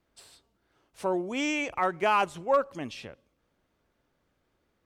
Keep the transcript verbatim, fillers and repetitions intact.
For we are God's workmanship.